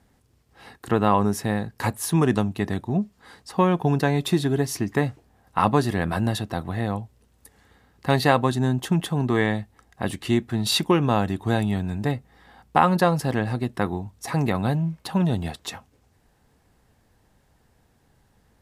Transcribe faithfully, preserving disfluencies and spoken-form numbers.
그러다 어느새 갓 스물이 넘게 되고 서울 공장에 취직을 했을 때 아버지를 만나셨다고 해요. 당시 아버지는 충청도의 아주 깊은 시골 마을이 고향이었는데 빵 장사를 하겠다고 상경한 청년이었죠.